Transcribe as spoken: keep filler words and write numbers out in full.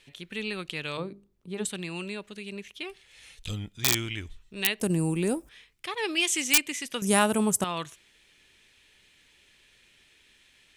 Εκεί πριν λίγο καιρό, γύρω στον Ιούνιο, πότε γεννήθηκε? Τον δύο Ιουλίου. Ναι, τον Ιούλιο. Κάναμε μια συζήτηση στο διάδρομο στα Όρθ.